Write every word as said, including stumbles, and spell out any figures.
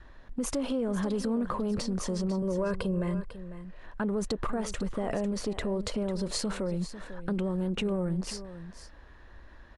Mister Heel had his own acquaintances among the working men, and was depressed with their earnestly told tales of suffering and long endurance.